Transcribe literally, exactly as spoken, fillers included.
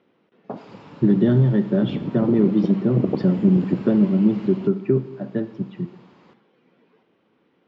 Le dernier étage permet aux visiteurs d'observer une vue panoramique de Tokyo à d'altitude.